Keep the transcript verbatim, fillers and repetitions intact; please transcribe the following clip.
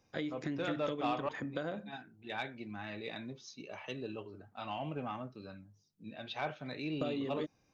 اي طب كان كانت تقدر التوابل اللي انت تعرفني بتحبها. انا بيعجل معايا ليه؟ انا نفسي احل اللغز ده، انا عمري ما عملته زي الناس، انا مش عارف انا ايه طيب الغلط